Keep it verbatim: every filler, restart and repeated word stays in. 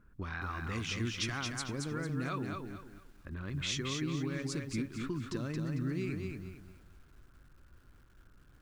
Well, there's your chance whether or no. And I'm sure he wears a beautiful diamond ring.